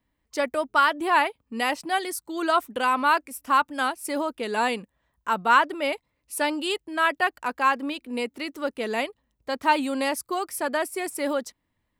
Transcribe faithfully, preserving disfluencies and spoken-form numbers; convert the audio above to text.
Chattopadhyay national school of ड्रामाक स्थापना सेहो कयलनि आ बादमे सङ्गीत नाटक अकादमीक नेतृत्व कयलनि तथा यूनेस्कोक सदस्य सेहो छथि।